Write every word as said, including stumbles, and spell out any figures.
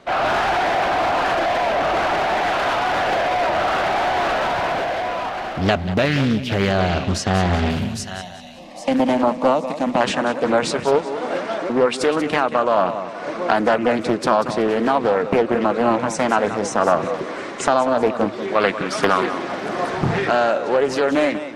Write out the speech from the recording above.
Labbaik ya Hussein. In the name of God, the compassionate, the merciful, we are still in Karbala, and I'm going to talk to another pilgrim of Imam Hussein alayhi salam. Assalamu alaikum. Wa alaikum salam. Uh, what is your name?